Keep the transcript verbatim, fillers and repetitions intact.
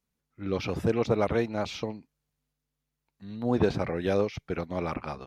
Los ocelos de la reina son muy desarrollados pero no alargados.